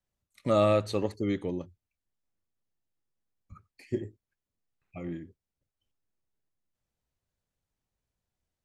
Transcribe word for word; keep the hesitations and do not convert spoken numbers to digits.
اه، اتشرفت بيك والله. حبيبي.